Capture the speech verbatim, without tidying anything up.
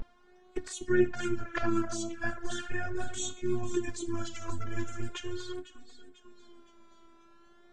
Its breathing the planet's atmosphere that obscures its most relevant features.